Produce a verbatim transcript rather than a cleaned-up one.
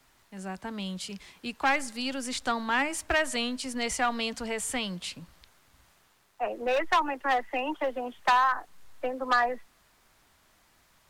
Exatamente. E quais vírus estão mais presentes nesse aumento recente? É, nesse aumento recente, a gente está tendo mais